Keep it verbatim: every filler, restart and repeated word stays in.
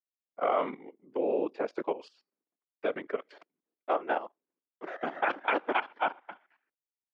Um, bull testicles that have been cooked. Oh no.